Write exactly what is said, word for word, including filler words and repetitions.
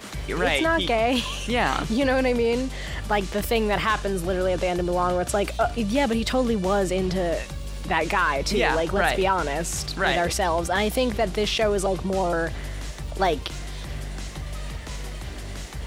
Right. It's not he, gay. Yeah. You know what I mean? Like, the thing that happens literally at the end of Mulan where it's like, uh, yeah, but he totally was into that guy, too. Yeah, like, let's right. be honest right. with ourselves. And I think that this show is, like, more, like...